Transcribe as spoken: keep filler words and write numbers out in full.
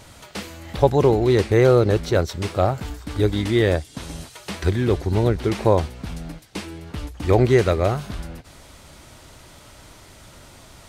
톱으로 위에 베어냈지 않습니까? 여기 위에 드릴로 구멍을 뚫고 용기에다가